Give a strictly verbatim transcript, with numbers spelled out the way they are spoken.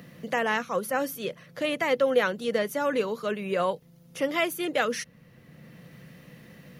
带来好消息，可以带动两地的交流和旅游。陈开心表示，